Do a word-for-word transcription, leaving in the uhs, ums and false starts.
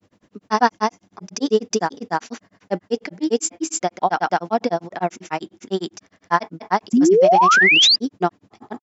But the day itself, the bakery says that the order would arrive late, but it was eventually not